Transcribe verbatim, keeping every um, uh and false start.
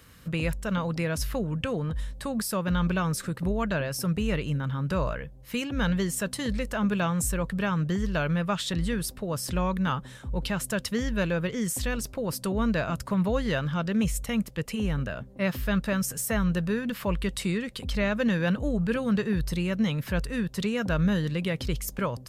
Betarna och deras fordon togs av en ambulanssjukvårdare som ber innan han dör. Filmen visar tydligt ambulanser och brandbilar med varselljus påslagna och kastar tvivel över Israels påstående att konvojen hade misstänkt beteende. F N P:s sändebud Volker Türk kräver nu en oberoende utredning för att utreda möjliga krigsbrott.